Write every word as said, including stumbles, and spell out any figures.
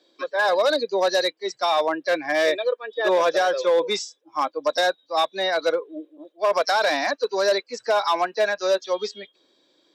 बताया हुआ ना कि दो हज़ार इक्कीस का आवंटन है, दो हज़ार चौबीस, हाँ तो बताया, तो आपने अगर वह बता रहे हैं तो दो हज़ार इक्कीस का आवंटन है, दो हज़ार चौबीस में